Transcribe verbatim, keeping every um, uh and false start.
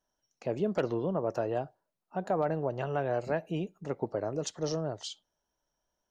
que havien perdut una batalla, acabaren guanyant la guerra i recuperant els presoners.